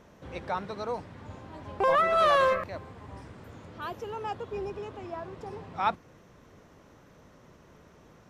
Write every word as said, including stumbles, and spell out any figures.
एक काम तो करो, कॉफी तो पिला दो क्या? हाँ चलो, मैं तो पीने के लिए तैयार हूँ। चलो आप